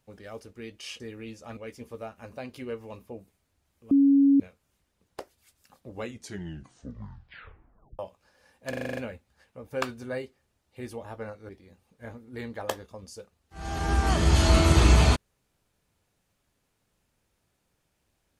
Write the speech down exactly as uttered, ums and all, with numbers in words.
with the Outer Bridge series. I'm waiting for that, and thank you everyone for like, waiting for it. And anyway, without further delay, here's what happened at the video. Uh, Liam Gallagher concert.